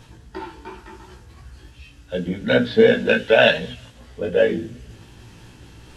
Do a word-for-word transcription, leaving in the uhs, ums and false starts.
I did not say at that time, but I